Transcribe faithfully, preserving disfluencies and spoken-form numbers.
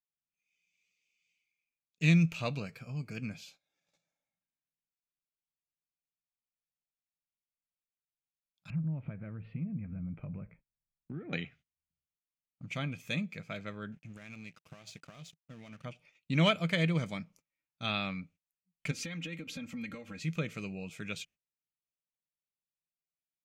In public. Oh, goodness. I don't know if I've ever seen any of them in public. Really? I'm trying to think if I've ever randomly crossed across or one across. You know what? Okay, I do have one. Um, because Sam Jacobson from the Gophers, he played for the Wolves for just